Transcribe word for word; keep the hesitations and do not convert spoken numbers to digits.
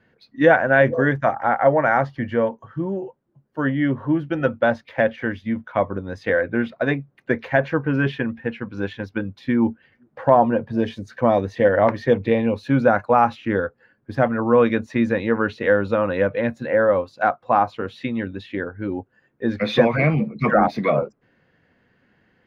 Yeah, and I agree with that. I, I want to ask you, Joe, who for you, who's been the best catchers you've covered in this area? There's, I think, the catcher position, pitcher position has been two prominent positions to come out of this area. Obviously, you have Daniel Suzak last year, who's having a really good season at University of Arizona. You have Anson Eros at Placer, senior this year, who is. I saw him a couple months ago.